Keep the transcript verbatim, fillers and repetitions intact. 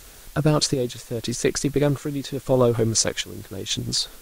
About the age of thirty-six, he began freely to follow homosexual inclinations.